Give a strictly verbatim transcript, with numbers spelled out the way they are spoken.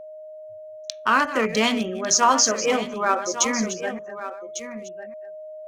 Arthur Denny was also ill throughout the journey.